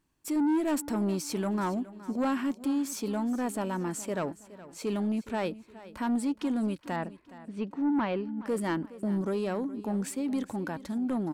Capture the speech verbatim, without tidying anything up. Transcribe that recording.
जोंनि राजथावनि शिलंआव गुवाहाटी शिलं राजालामा सेराव शिलंनिफ्राय थामजि किल'मिटार जिगु माइल गोजान उमरइयाव गंसे बिरखं गाथोन दङ।